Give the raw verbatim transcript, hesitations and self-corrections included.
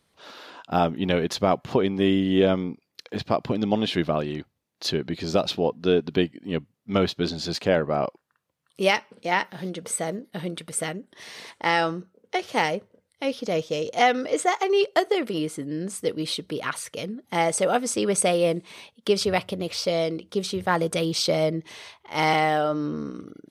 Um, you know, it's about putting the um, it's about putting the monetary value to it, because that's what the the big you know most businesses care about. Yeah, yeah, a hundred percent, a hundred percent. Um, okay. Okie dokie. Um, is there any other reasons that we should be asking? Uh, so obviously we're saying it gives you recognition, it gives you validation. Um,